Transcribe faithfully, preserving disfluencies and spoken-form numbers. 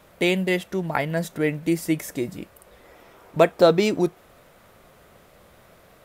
ten raise to minus twenty six के जी, but तभी